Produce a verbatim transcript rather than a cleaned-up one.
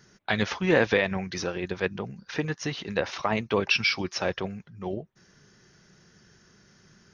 Eine frühe Erwähnung dieser Redewendung findet sich in der Freien Deutschen Schulzeitung No.